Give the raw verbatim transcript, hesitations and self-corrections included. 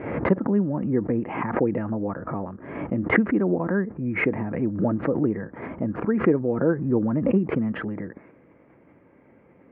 Typically want your bait halfway down the water column. In two feet of water, you should have a one foot leader. In three feet of water, you'll want an eighteen inch leader.